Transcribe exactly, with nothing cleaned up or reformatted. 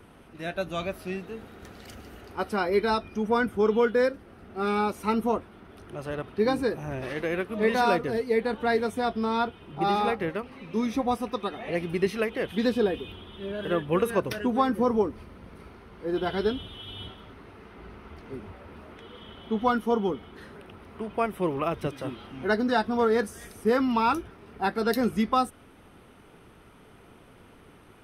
এটা একটা জগের সুইচ। আচ্ছা, এটা টু পয়েন্ট ফোর ভোল্টের সানফোর্ড। আচ্ছা, এটা ঠিক আছে। হ্যাঁ, এটা এটা কি বিদেশি লাইটের? এটার প্রাইস আছে আপনার বিদেশি লাইটের এটা দুইশো পঁচাত্তর টাকা। এটা কি বিদেশি লাইটের? বিদেশি লাইটের। এটা ভোল্টেজ কত? Two point four volt. এই যে দেখা দেন, two point four volt. Two point four volt. আচ্ছা আচ্ছা, এটা কিন্তু এক নম্বর। এর সেম মাল একটা দেখেন জিপাস